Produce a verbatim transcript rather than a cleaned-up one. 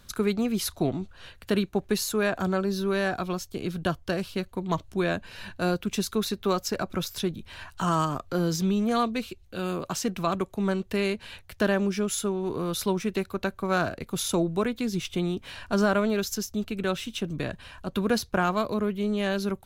vědní výzkum, který popisuje, analyzuje a vlastně i v datech jako mapuje tu českou situaci a prostředí. A zmínila bych asi dva dokumenty, které můžou sou, sloužit jako takové jako soubory těch zjištění a zároveň rozcestníky k další četbě. A to bude Zpráva o rodině z roku